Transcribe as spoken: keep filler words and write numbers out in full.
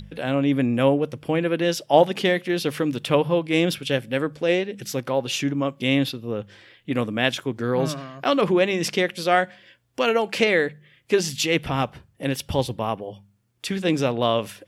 I don't even know what the point of it is. All the characters are from the Toho games, which I've never played. It's like all the shoot 'em up games with the, you know, the magical girls. Uh. I don't know who any of these characters are, but I don't care because it's J-pop and it's Puzzle Bobble. Two things I love,